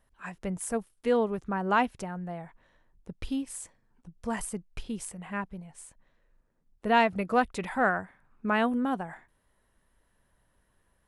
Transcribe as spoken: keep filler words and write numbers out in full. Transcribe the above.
I've been so filled with my life down there, the peace, the blessed peace and happiness, that I have neglected her, my own mother.